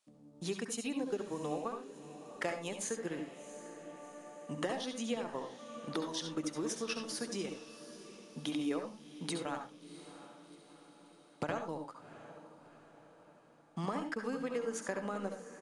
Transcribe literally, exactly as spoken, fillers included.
Екатерина Горбунова. Конец игры. Даже дьявол должен быть выслушан в суде. Гильом Дюран. Пролог. Майк вывалил из карманов